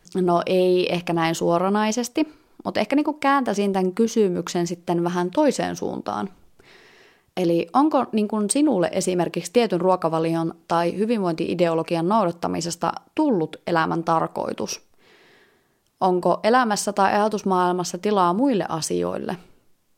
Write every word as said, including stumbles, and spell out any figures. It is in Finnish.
No ei ehkä näin suoranaisesti, mutta ehkä niin kuin kääntäisin tämän kysymyksen sitten vähän toiseen suuntaan. Eli onko niin kuin sinulle esimerkiksi tietyn ruokavalion tai hyvinvointi-ideologian noudattamisesta tullut elämän tarkoitus? Onko elämässä tai ajatusmaailmassa tilaa muille asioille?